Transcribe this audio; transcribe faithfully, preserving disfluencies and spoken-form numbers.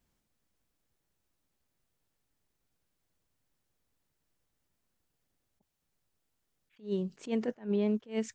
Sí, siento también que es